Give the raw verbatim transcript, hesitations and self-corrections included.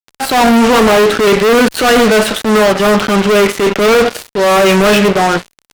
soit on joue à Mario tous les deux, soit il va sur son ordi en train de jouer avec ses potes, soit et moi je vais dans le